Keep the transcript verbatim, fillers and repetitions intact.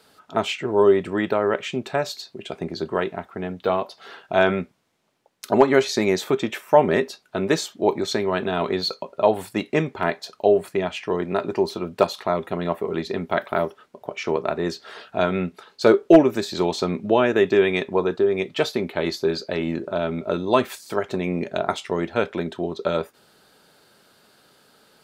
Asteroid Redirection Test, which I think is a great acronym, DART. Um, and what you're actually seeing is footage from it, and this, what you're seeing right now, is of the impact of the asteroid and that little sort of dust cloud coming off it, or at least impact cloud. Not quite sure what that is. Um, so all of this is awesome. Why are they doing it? Well, they're doing it just in case there's a, um, a life-threatening uh, asteroid hurtling towards Earth.